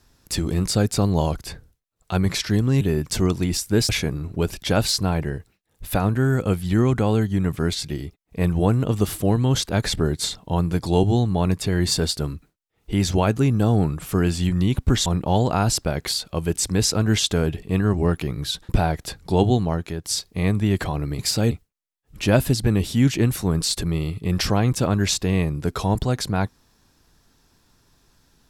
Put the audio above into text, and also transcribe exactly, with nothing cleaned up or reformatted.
To Insights Unlocked. I'm extremely excited to release this session with Jeff Snyder, founder of Eurodollar University and one of the foremost experts on the global monetary system. He's widely known for his unique perspective on all aspects of its misunderstood inner workings, impact global markets, and the economy. Exciting. Jeff has been a huge influence to me in trying to understand the complex macro